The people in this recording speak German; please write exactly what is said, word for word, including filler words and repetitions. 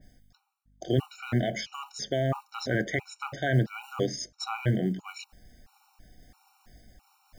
Grund für den Absturz war, dass eine Textdatei mit Windows-Zeilen umbrüche.